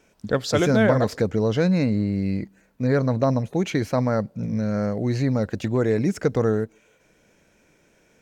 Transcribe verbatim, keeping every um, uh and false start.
Абсолютно верно. Банковское приложение, и, наверное, в данном случае самая э, уязвимая категория лиц, которые